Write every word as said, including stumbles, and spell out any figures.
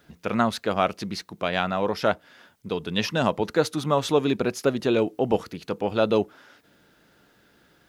trnavského arcibiskupa Jána Oroša. Do dnešného podcastu sme oslovili predstaviteľov oboch týchto pohľadov.